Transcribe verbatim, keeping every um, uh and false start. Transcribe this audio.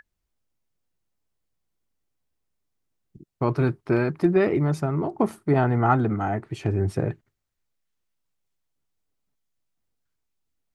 فترة ابتدائي مثلا، موقف يعني معلم معاك مش هتنساه.